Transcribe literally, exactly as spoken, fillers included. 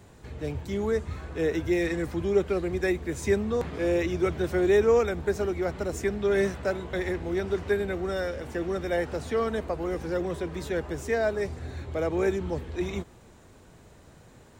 Yanquihue eh, y que en el futuro esto nos permita ir creciendo eh, y durante febrero la empresa lo que va a estar haciendo es estar eh, moviendo el tren en alguna, hacia algunas de las estaciones para poder ofrecer algunos servicios especiales, para poder ir, ir